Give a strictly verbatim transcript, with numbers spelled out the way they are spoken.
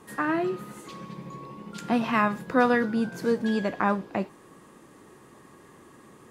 eyes. I have perler beads with me that I, I